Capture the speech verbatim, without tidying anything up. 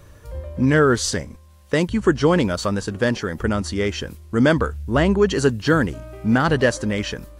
Nursing. Thank you for joining us on this adventure in pronunciation. Remember, language is a journey, not a destination.